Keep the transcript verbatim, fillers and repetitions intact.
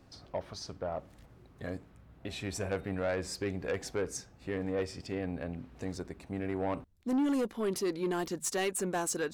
office about, you know, issues that have been raised, speaking to experts here in the A C T and, and things that the community want. The newly appointed United States Ambassador